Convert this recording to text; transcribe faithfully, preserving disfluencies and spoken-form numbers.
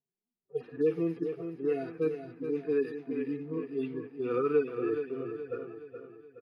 Posteriormente pasaría a ser presidente del Kirchnerismo e investigador de la Evaluación del Estado.